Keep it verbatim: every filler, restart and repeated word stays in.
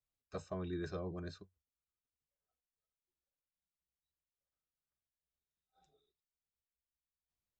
¿Estás familiarizado con eso?